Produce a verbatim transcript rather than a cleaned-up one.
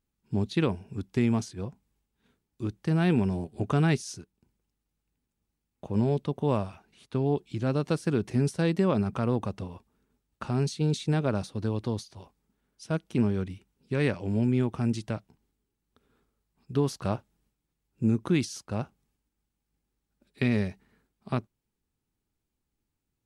もちろん売っていますよ。売ってないものを置かないっす。この男は人を苛立たせる天才ではなかろうかと感心しながら袖を通すと、さっきのよりやや重みを感じた。どうすか？ぬくいっすか？ええ、あ、